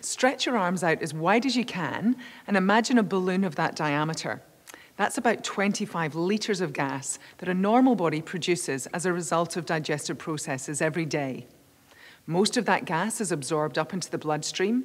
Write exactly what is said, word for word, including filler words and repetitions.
Stretch your arms out as wide as you can and imagine a balloon of that diameter. That's about twenty-five litres of gas that a normal body produces as a result of digestive processes every day. Most of that gas is absorbed up into the bloodstream,